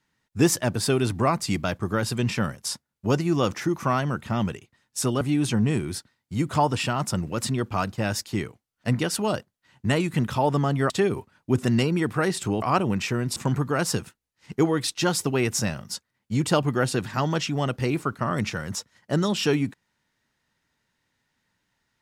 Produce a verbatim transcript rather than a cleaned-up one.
This episode is brought to you by Progressive Insurance. Whether you love true crime or comedy, celebrities or news, you call the shots on what's in your podcast queue. And guess what? Now you can call them on your too with the Name Your Price tool auto insurance from Progressive. It works just the way it sounds. You tell Progressive how much you want to pay for car insurance, and they'll show you.